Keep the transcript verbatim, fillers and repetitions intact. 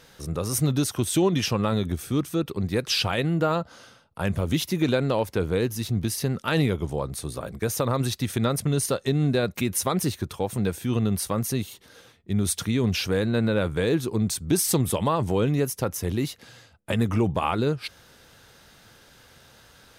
Das ist eine Diskussion, die schon lange geführt wird und jetzt scheinen da ein paar wichtige Länder auf der Welt sich ein bisschen einiger geworden zu sein. Gestern haben sich die FinanzministerInnen der G zwanzig getroffen, der führenden zwanzig Industrie- und Schwellenländer der Welt, und bis zum Sommer wollen jetzt tatsächlich eine globale